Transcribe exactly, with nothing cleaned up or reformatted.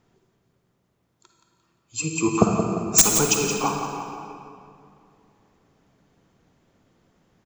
ютуб собачка два.